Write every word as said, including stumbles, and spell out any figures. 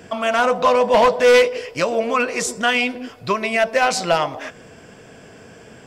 মেনার গর্ভ হতে ইয়াউমুল ইসনাইন দুনিয়াতে আসলাম।